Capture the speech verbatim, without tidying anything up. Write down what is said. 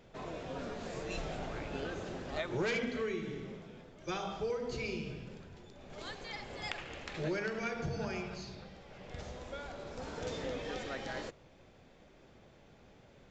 Ring three, bout fourteen. Winner by points.